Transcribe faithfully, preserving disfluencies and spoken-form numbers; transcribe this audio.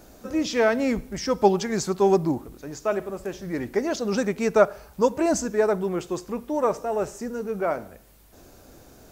Отличие, они еще получили Святого Духа, то есть они стали по-настоящему верить. Конечно, нужны какие-то, но в принципе, я так думаю, что структура стала синагогальной.